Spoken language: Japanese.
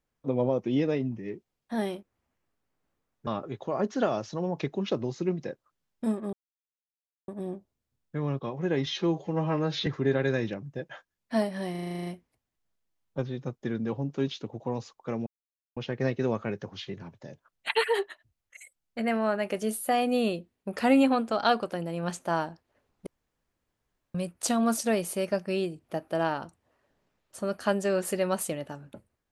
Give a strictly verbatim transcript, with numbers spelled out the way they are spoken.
のままだと言えないんで、はい。まあ、え、これあいつらそのまま結婚したらどうするみたいな。うんうんうん。でもなんか、俺ら一生この話触れられないじゃん、みたいなはいはい。感じになってるんで、本当にちょっと心の底からも申し訳ないけど別れてほしいな、みたいな。え、でもなんか実際に仮に本当会うことになりました。めっちゃ面白い性格いいだったら、その感情薄れますよね、多分。